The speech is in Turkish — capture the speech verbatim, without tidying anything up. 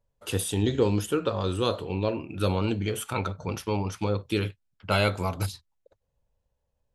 Kesinlikle olmuştur da Zuhat onların zamanını biliyoruz kanka, konuşma konuşma yok, direkt dayak vardı.